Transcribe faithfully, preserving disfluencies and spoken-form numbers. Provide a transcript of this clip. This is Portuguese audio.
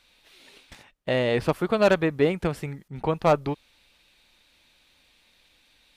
É, eu só fui quando eu era bebê, então assim, enquanto adulto